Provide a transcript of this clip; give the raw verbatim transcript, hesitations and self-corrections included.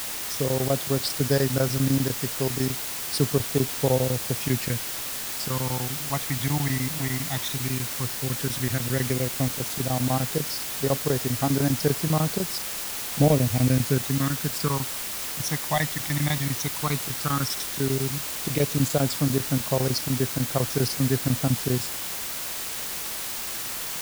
So what works today doesn't mean that it will be super fit for the future. So what we do, we, we actually, for quarters, we have regular contacts with our markets. We operate in one hundred thirty markets, more than one hundred thirty markets. So it's a quite, you can imagine, it's a quite a task to, to get insights from different colleagues, from different cultures, from different countries.